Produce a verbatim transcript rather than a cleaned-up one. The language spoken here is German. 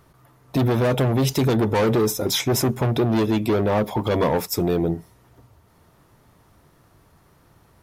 Die Bewertung wichtiger Gebäude ist als Schlüsselpunkt in die Regionalprogramme aufzunehmen.